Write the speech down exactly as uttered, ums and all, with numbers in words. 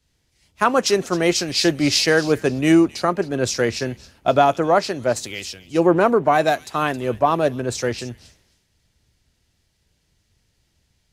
How much information should be shared with the new Trump administration about the Russia investigation? You'll remember by that time, the Obama administration